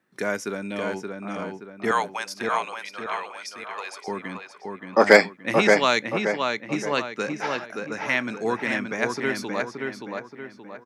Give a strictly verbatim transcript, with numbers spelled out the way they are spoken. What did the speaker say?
Guys that I know, guys that I know, Daryl Winston, Daryl Winston, Daryl Winston plays organ, organ. Okay. And he's like, he's like, he's like the, he's like the, the Hammond organ ambassador, so like,